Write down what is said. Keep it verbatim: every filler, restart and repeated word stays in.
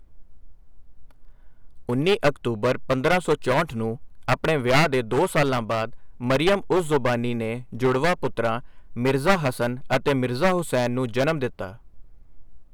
ਉੱਨੀ ਅਕਤੂਬਰ ਪੰਦਰਾਂ ਸੌ ਚੋਂਹਠ ਨੂੰ ਆਪਣੇ ਵਿਆਹ ਦੇ ਦੋ ਸਾਲਾਂ ਬਾਅਦ ਮਰੀਅਮ ਉਜ਼ ਜ਼ਮਾਨੀ ਨੇ ਜੁੜਵਾਂ ਪੁੱਤਰਾਂ ਮਿਰਜ਼ਾ ਹਸਨ ਅਤੇ ਮਿਰਜ਼ਾ ਹੁਸੈਨ ਨੂੰ ਜਨਮ ਦਿੱਤਾ।